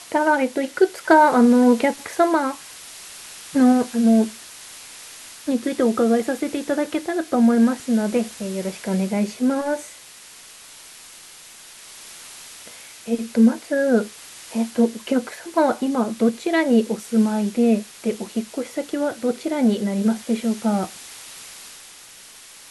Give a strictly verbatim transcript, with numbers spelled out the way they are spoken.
たら、えっと、いくつか、あの、お客様の、あの、についてお伺いさせていただけたらと思いますので、えー、よろしくお願いします。えっと、まず、えっと、お客様は今どちらにお住まいで、で、お引っ越し先はどちらになりますでしょうか？